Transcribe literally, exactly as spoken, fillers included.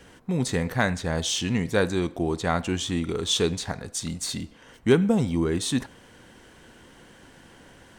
目前看起来使女在这个国家就是一个生产的机器，原本以为是